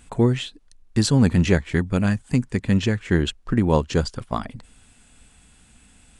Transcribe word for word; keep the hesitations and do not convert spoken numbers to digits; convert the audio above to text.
Of course, it's only conjecture, but I think the conjecture is pretty well justified.